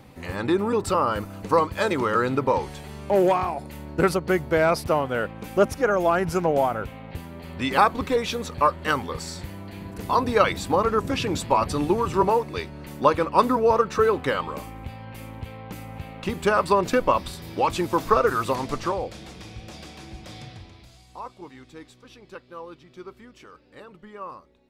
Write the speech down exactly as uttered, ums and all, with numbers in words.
and in real time from anywhere in the boat. Oh wow, there's a big bass down there. Let's get our lines in the water. The applications are endless. On the ice, monitor fishing spots and lures remotely, like an underwater trail camera. Keep tabs on tip-ups, watching for predators on patrol. Aqua-Vu takes fishing technology to the future and beyond.